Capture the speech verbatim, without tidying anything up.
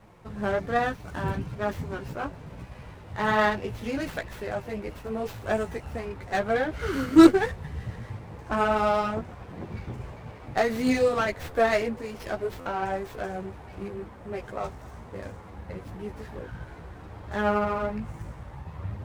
her breath and vice versa. And it's really sexy. I think it's the most erotic thing ever. uh, as you like stare into each other's eyes and you make love. Yeah, it's beautiful. Um,